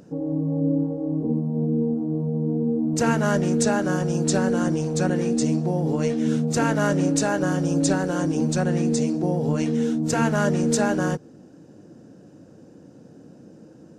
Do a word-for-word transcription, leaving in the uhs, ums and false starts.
Tananing, tananing, tananing, tananing, ting boy. Tananing, tananing, tananing, tananing, ting boy. Tananing, tananing.